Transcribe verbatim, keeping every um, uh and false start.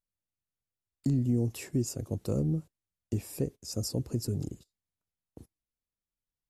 Ils lui ont tué cinquante hommes et fait cinq cents prisonniers.